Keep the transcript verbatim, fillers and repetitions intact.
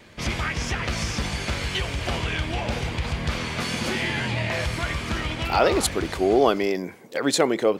I think it's pretty cool. I mean, every time we go